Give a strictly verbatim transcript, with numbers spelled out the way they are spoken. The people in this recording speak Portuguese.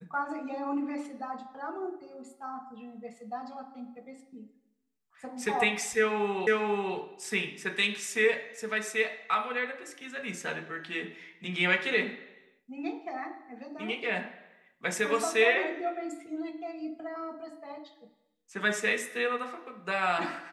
Quase, e a universidade, para manter o status de universidade, ela tem que ter pesquisa. Você, você tem que ser o, o... Sim, você tem que ser... Você vai ser a mulher da pesquisa ali, sabe? Porque ninguém vai querer. Ninguém quer, é verdade. Ninguém quer. Vai ser você... A biomedicina quer ir para a estética. Você vai ser a estrela da faculdade.